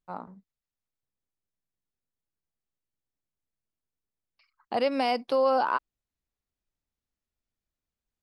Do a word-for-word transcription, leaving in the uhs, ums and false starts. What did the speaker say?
हाँ। अरे मैं तो